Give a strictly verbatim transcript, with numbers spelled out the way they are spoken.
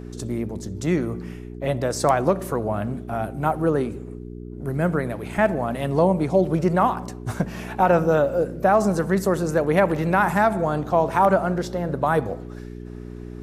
to be able to do. And uh, so I looked for one, uh, not really remembering that we had one, and lo and behold, we did not. Out of the uh, thousands of resources that we have, we did not have one called How to Understand the Bible.